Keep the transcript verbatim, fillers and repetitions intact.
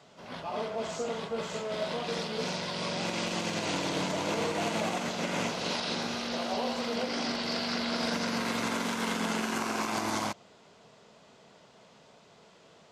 Mamy posterunku też podejmij.